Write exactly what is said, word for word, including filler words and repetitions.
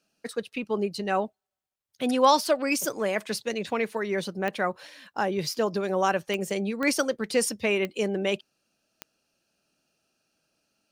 which people need to know. And you also recently, after spending twenty-four years with Metro, uh, you're still doing a lot of things, and you recently participated in the making